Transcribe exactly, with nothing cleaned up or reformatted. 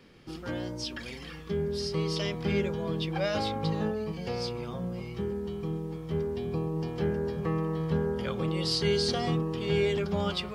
Friends, when you see Saint Peter, won't you ask him to be easy on me? Yeah, when you see Saint Peter, won't you